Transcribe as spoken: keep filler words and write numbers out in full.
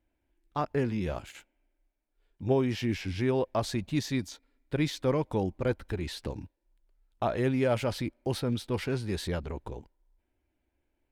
a Eliáš. Mojžiš žil asi tisíctristo rokov pred Kristom a Eliáš asi osemstošesťdesiat rokov.